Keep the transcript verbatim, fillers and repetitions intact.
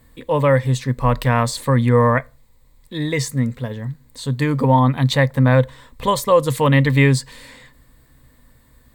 other history podcasts for your listening pleasure. So do go on and check them out. Plus loads of fun interviews.